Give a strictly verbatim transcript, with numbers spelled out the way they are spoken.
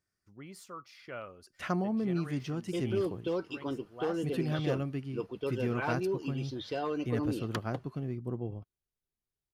تمام نیویجاتی که میخوری میتونی همین الان بگی ویدیو رو قطع بکنی، این اپیزود رو قطع بکنی، بگی برو بابا